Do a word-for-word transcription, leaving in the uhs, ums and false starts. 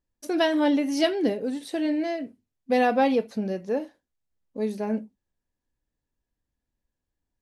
Aslında ben halledeceğim de ödül törenini beraber yapın dedi. O yüzden